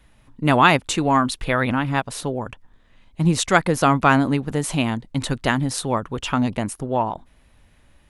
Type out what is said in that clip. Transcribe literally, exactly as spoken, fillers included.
No, I have two arms, Perry, and I have a sword." And he struck his arm violently with his hand and took down his sword, which hung against the wall.